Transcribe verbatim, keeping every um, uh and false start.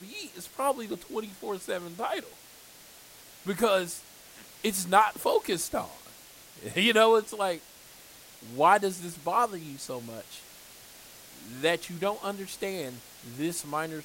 beat is probably the twenty-four seven title because it's not focused on. You know, it's like, why does this bother you so much that you don't understand this minor